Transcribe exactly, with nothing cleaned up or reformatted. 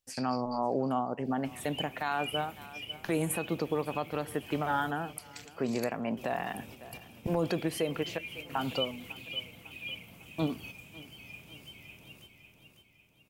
se no uno rimane sempre a casa, pensa a tutto quello che ha fatto la settimana, quindi veramente molto più semplice, tanto... Mm.